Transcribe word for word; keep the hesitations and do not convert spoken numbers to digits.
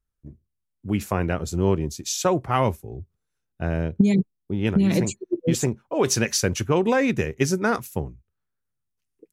we find out as an audience. It's so powerful. Uh, yeah. You know, yeah, you, think, you think, oh, it's an eccentric old lady. Isn't that fun?